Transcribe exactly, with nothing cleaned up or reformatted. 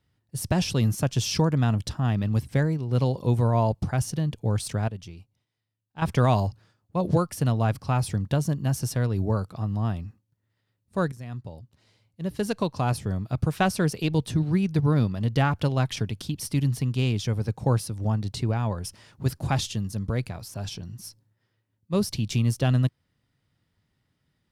especially in such a short amount of time and with very little overall precedent or strategy. After all, what works in a live classroom doesn't necessarily work online. For example, in a physical classroom, a professor is able to read the room and adapt a lecture to keep students engaged over the course of one to two hours with questions and breakout sessions. Most teaching is done in the